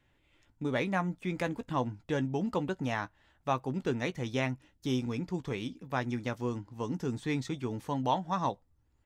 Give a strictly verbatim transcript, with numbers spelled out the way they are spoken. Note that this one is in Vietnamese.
mười bảy năm chuyên canh quýt hồng trên bốn công đất nhà, và cũng từng ấy thời gian, chị Nguyễn Thu Thủy và nhiều nhà vườn vẫn thường xuyên sử dụng phân bón hóa học.